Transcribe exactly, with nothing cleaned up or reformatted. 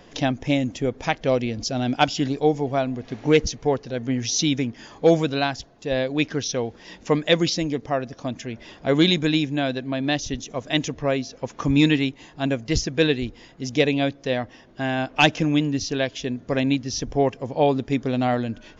campaign to a packed audience, and I'm absolutely overwhelmed with the great support that I've been receiving over the last uh, week or so from every single part of the country. I really believe now that my message of enterprise, of community and of disability is getting out there. Uh, I can win this election, but I need the support of all the people in Ireland